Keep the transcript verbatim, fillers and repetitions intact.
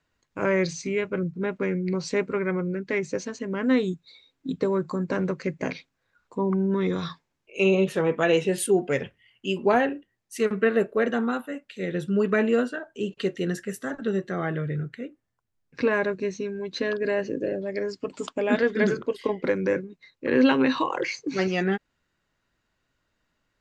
A ver si de pronto me pueden, no sé, programar una entrevista esa semana y, y te voy contando qué tal, cómo me va. Eso me parece súper. Igual, siempre recuerda, Mafe, que eres muy valiosa y que tienes que estar donde te valoren, ¿ok? Claro que sí, muchas gracias, de verdad, gracias por tus palabras, gracias por comprenderme. Eres la mejor. Mañana